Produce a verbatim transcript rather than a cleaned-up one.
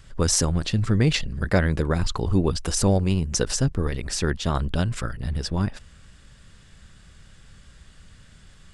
was so much information regarding the rascal who was the sole means of separating Sir John Dunfern and his wife.